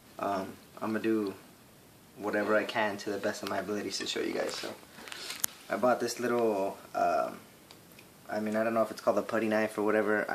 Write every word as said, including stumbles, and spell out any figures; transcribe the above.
Um, I'm gonna do whatever I can to the best of my abilities to show you guys. So I bought this little, um, I mean, I don't know if it's called a putty knife or whatever.